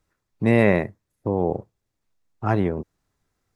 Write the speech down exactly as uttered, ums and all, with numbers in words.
ねえ、そう、あるよ。